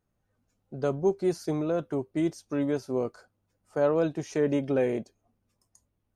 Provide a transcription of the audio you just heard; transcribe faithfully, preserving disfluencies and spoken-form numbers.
The book is similar to Peet's previous work, "Farewell to Shady Glade".